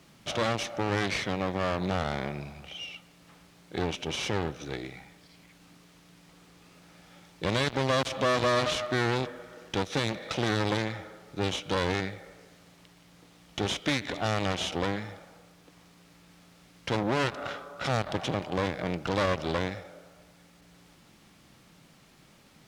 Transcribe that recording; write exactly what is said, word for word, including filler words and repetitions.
The aspiration of our minds is to serve Thee. Enable us by Thy Spirit to think clearly this day, to speak honestly, to work competently and gladly,